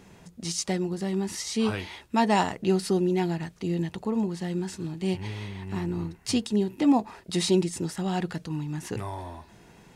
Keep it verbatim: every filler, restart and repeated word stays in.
自治体もございますし、はい、まだ様子を見ながらというようなところもございますので、あの地域によっても受診率の差はあるかと思います。あ